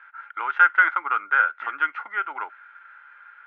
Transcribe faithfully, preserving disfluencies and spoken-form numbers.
러시아 입장에선 그런데 전쟁 초기에도 그렇고